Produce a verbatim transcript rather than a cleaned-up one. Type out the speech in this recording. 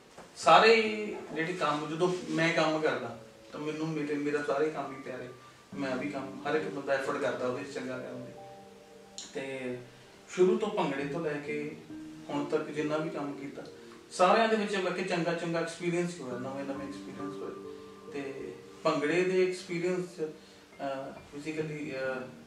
ਸਾਰੇ ਜਿਹੜੀ ਕੰਮ ਜਦੋਂ ਮੈਂ ਕੰਮ ਕਰਦਾ ਤਾਂ ਮੈਨੂੰ ਮੇਰੇ ਮੇਰਾ ਸਾਰੇ ਕੰਮ ਹੀ ਪਿਆਰੇ, ਮੈਂ ਵੀ ਕੰਮ ਹਰ ਇੱਕ ਬੰਦਾ ਐਫਰਟ ਕਰਦਾ ਉਹਦੇ ਚੰਗਾ ਕਰਨ ਲਈ। ਤੇ ਸ਼ੁਰੂ ਤੋਂ ਭੰਗੜੇ ਤੋਂ ਲੈ ਕੇ ਹੁਣ ਤੱਕ ਜਿੰਨਾ ਵੀ ਕੰਮ ਕੀਤਾ ਸਾਰਿਆਂ ਦੇ ਵਿੱਚ ਬਾਕੀ ਚੰਗਾ ਚੰਗਾ ਐਕਸਪੀਰੀਅੰਸ ਹੋਇਆ, ਨਵੇਂ ਨਵੇਂ ਐਕਸਪੀਰੀਅੰਸ ਹੋਏ। ਤੇ ਭੰਗੜੇ ਦੇ ਐਕਸਪੀਰੀਅੰਸ ਫਿਜ਼ੀਕਲੀ